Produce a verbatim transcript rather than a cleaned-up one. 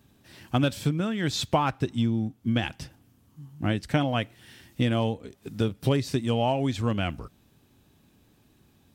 on that familiar spot that you met, right? It's kind of like, you know, the place that you'll always remember.